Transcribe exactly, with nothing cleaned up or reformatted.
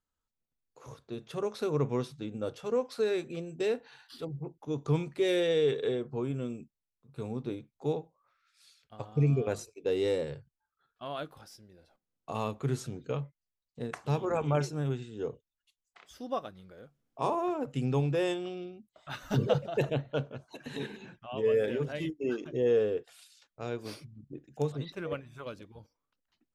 그때 초록색으로 볼 수도 있나? 초록색인데 좀 그 검게 보이는 경우도 있고, 아, 그런 것 아, 같습니다. 예. 아, 알 것 같습니다. 저. 아, 그렇습니까? 예, 답을 한 이게 말씀해 보시죠. 수박 아닌가요? 아, 딩동댕. 아, 예, 맞네요. 역시. 다행히 예. 아이고, 아, 고수. 힌트를 많이 주셔가지고.